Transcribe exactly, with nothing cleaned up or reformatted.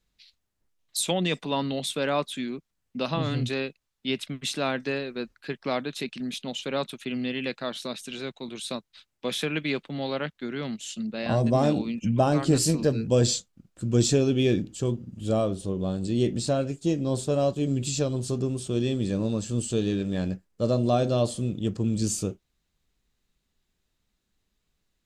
Son yapılan Nosferatu'yu Hı daha hı. önce yetmişlerde ve kırklarda çekilmiş Nosferatu filmleriyle karşılaştıracak olursan başarılı bir yapım olarak görüyor musun? Ama Beğendin mi? ben ben Oyunculuklar kesinlikle nasıldı? baş, başarılı bir, çok güzel bir soru bence. yetmişlerdeki Nosferatu'yu müthiş anımsadığımı söyleyemeyeceğim ama şunu söyleyebilirim yani. Zaten Lighthouse'un yapımcısı.